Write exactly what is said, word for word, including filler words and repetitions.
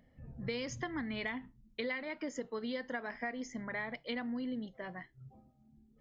De esta manera, el área que se podía trabajar y sembrar era muy limitada.